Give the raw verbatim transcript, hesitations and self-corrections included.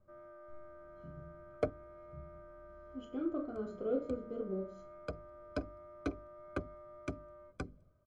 Ждем, пока настроится Sberbox.